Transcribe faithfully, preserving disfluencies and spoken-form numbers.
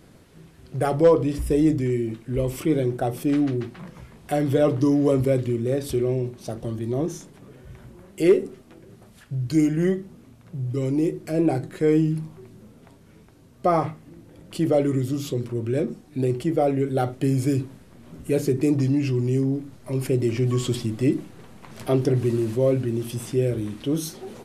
d'abord d'essayer de l'offrir un café ou un verre d'eau ou un verre de lait selon sa convenance et de lui donner un accueil, pas qui va lui résoudre son problème, mais qui va l'apaiser. Il y a certaines demi-journées où on fait des jeux de société entre bénévoles, bénéficiaires et tous.